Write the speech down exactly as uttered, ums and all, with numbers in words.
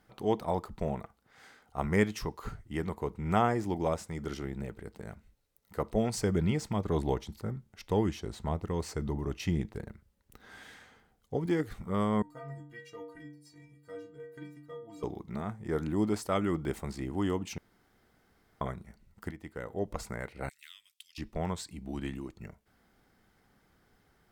od Al Capona, američkog, jednog od najzloglasnijih državnih neprijatelja. Capone sebe nije smatrao zločincem, što više smatrao se dobročiniteljem. Ovdje uh, Carnegie priča o kritici i kaže da je kritika uzaludna jer ljude stavljaju u defanzivu i obično kritika je opasna jer ranjava tuđi ponos i budi ljutnju.